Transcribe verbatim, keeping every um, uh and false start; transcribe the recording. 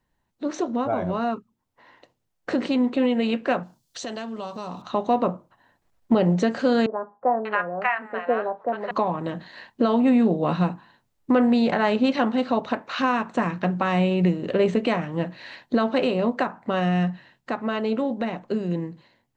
รู้สึกว่าได้ครับแบบว่าคือคินคิมรีฟกับแซนดราบูลล็อกอ่ะเขาก็แบบเหมือนจะเคยรักกันนะนะรักกันเขาเคยนะนะรักกันมาก่อนน่ะแล้วอยู่ๆอะค่ะมันมีอะไรที่ทำให้เขาพัดภาคจากกันไปหรืออะไรสักอย่างอะแล้วพระเอกต้องกลับมากลับมาในรูปแบบอื่น